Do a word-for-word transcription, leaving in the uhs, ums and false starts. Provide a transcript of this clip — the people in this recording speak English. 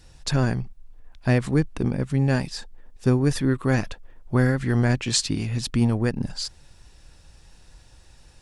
time. I have whipped them every night, though with regret, whereof your majesty has been a witness.